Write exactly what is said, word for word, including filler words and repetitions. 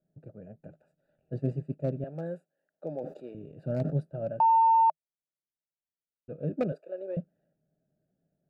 que juegan cartas. Lo especificaría más como que son apostadoras. Bueno, es que el anime